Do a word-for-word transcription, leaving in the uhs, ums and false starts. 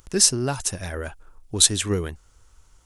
This latter error was his ruin.